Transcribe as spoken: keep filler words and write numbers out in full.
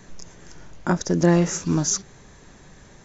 автодрайв москва